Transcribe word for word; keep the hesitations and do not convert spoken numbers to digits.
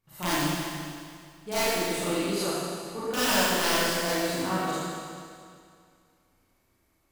Fani. Järkytys oli iso, kun kanadalaisen arvostettu.